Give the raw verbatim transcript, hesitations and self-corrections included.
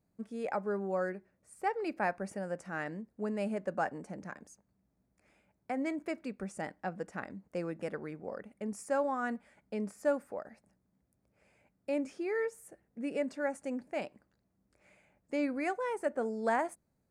monkey a reward seventy-five percent of the time when they hit the button ten times. And then fifty percent of the time they would get a reward, and so on and so forth. And here's the interesting thing. They realized that the less